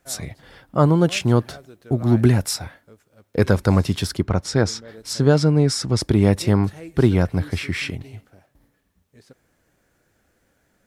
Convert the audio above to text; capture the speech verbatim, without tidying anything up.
оно начнет углубляться. Это автоматический процесс, связанный с восприятием приятных ощущений.